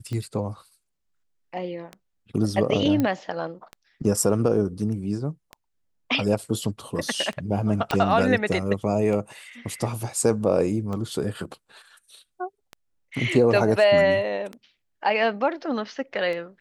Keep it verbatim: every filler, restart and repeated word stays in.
كتير طبعا. ايوه. فلوس قد ايه بقى. مثلا؟ يا سلام بقى، يوديني فيزا عليها فلوس ما بتخلصش مهما كان بقى اللي بتعمله unlimited. فيها. أيوة، مفتوحة في حساب بقى ايه ملوش آخر. انت ايه أول حاجة طب تتمنيها؟ آه، أيوة برضه نفس الكلام.